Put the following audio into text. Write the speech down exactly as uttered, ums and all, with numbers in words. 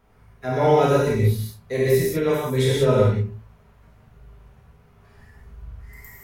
among other things, a discipline of machine learning.